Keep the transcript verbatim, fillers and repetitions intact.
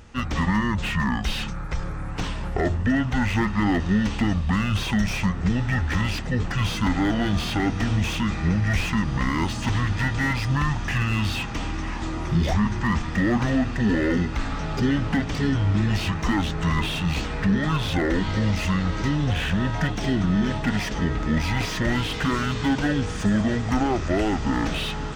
integrantes. A banda já gravou também seu segundo disco, que será lançado no segundo semestre de dois mil e quinze. O repertório atual conta com músicas desses dois álbuns em conjunto com outras composições que ainda não foram gravadas.